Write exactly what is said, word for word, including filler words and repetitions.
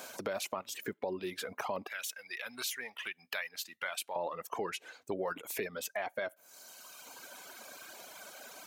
the best fantasy football leagues and contests in the industry, including Dynasty, Best Ball, and of course the world famous F F.